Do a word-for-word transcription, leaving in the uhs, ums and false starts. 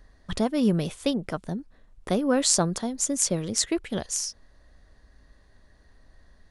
Whatever you may think of them, they were sometimes sincerely scrupulous.